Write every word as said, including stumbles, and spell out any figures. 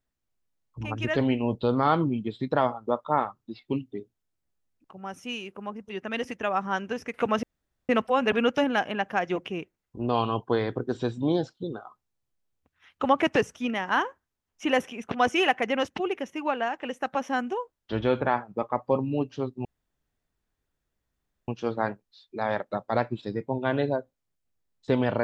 Como ¿Quién quiere? siete minutos, mami. Yo estoy trabajando acá. Disculpe. ¿Cómo así? ¿Cómo así? Pues yo también estoy trabajando. Es que, ¿cómo así? Si no puedo vender minutos en la, en la calle, ¿o qué? No, no puede, porque esta es mi esquina. ¿Cómo que tu esquina, ah? Si la esquina, ¿cómo así? La calle no es pública, está igualada. ¿Qué le está pasando? Yo llevo trabajando acá por muchos, mu- muchos años. La verdad, para que usted se ponga en esas, se me